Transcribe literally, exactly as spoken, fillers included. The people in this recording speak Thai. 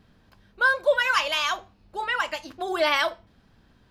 มึงกูไม่ไหวแล้วกูไม่ไหวกับอีปุยแล้ว